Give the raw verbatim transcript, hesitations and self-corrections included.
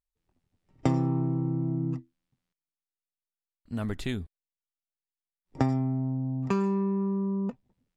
Number two.